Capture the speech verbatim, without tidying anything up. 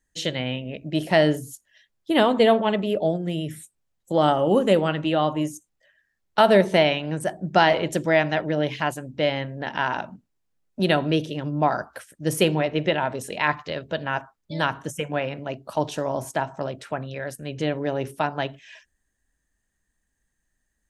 positioning because, you know, they don't want to be only flow. They want to be all these other things, but it's a brand that really hasn't been, um, you know, making a mark the same way. They've been obviously active, but not, yeah. not the same way in like cultural stuff for like twenty years. And they did a really fun, like